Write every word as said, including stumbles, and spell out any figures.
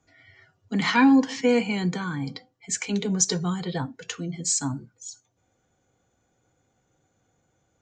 When Harold Fairhair died, his kingdom was divided up between his sons.